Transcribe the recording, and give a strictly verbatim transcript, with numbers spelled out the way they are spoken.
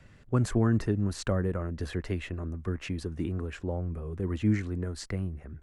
Once Warrenton was started on a dissertation on the virtues of the English longbow, there was usually no staying him.